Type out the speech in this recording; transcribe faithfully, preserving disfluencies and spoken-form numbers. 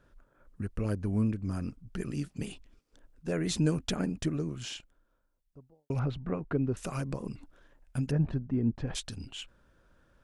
replied the wounded man. "Believe me, there is no time to lose. The ball has broken the thigh bone and entered the intestines.